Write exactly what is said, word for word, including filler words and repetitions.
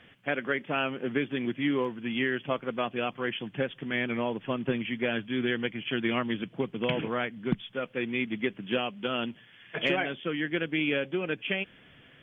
had a great time visiting with you over the years, talking about the Operational Test Command and all the fun things you guys do there, making sure the Army's equipped with all the right good stuff they need to get the job done. That's and right. uh, so you're going to be uh, doing a change